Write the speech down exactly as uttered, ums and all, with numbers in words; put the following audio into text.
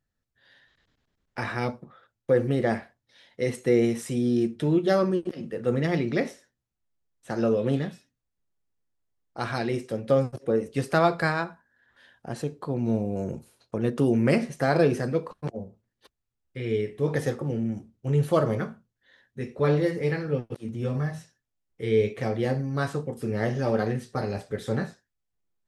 Ajá, pues mira, este, si tú ya dominas, dominas el inglés, o sea, lo dominas, ajá, listo. Entonces, pues yo estaba acá hace como, ponle tú un mes, estaba revisando como, eh, tuvo que hacer como un, un informe, ¿no? De cuáles eran los idiomas eh, que habrían más oportunidades laborales para las personas.